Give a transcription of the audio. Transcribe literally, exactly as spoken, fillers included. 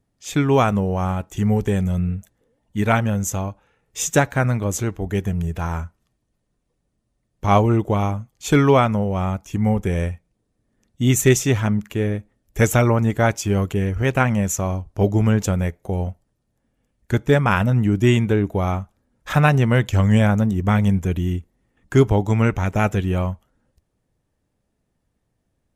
실루아노와 디모데는 일하면서 시작하는 것을 보게 됩니다. 바울과 실루아노와 디모데, 이 셋이 함께 데살로니가 지역의 회당에서 복음을 전했고, 그때 많은 유대인들과 하나님을 경외하는 이방인들이 그 복음을 받아들여